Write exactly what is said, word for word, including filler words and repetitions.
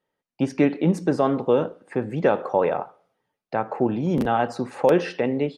Dies gilt insbesondere für Wiederkäuer, da Cholin nahezu vollständig